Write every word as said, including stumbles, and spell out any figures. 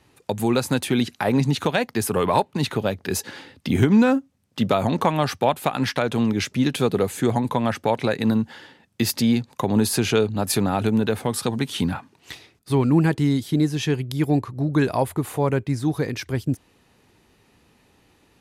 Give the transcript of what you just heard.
Obwohl das natürlich eigentlich nicht korrekt ist oder überhaupt nicht korrekt ist. Die Hymne, die bei Hongkonger Sportveranstaltungen gespielt wird oder für Hongkonger SportlerInnen, ist die kommunistische Nationalhymne der Volksrepublik China. So, nun hat die chinesische Regierung Google aufgefordert, die Suche entsprechend